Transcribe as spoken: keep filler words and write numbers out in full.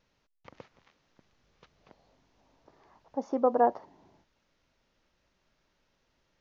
спасибо брат